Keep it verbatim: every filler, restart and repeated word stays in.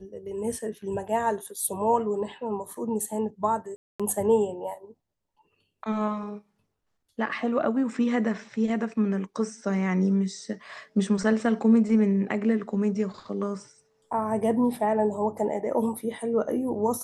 للناس اللي في المجاعة اللي في الصومال، وإن إحنا المفروض نساند بعض إنسانيا يعني. اه لا حلو قوي، وفي هدف، في هدف من القصة يعني، مش مش مسلسل كوميدي من أجل الكوميديا وخلاص. عجبني فعلا، هو كان أدائهم فيه حلو قوي، ووصل